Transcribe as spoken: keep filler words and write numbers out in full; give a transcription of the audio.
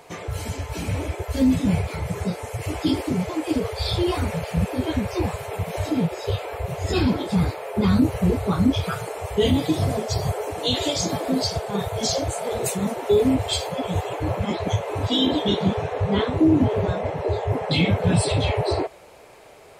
尊敬的ถั子，请主动为我需要的乘客让座，谢谢。下一站，南湖广场。原来的位置，一天上空吃饭的生死有常，我女士的脸看看，第一名，南湖人民。Dear passengers.